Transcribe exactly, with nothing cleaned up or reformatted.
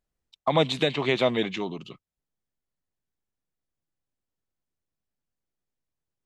Ama cidden çok heyecan verici olurdu.